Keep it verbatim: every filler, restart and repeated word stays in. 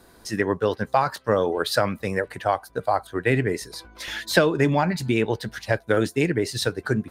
So they were built in FoxPro or something that could talk to the FoxPro databases. So they wanted to be able to protect those databases so they couldn't be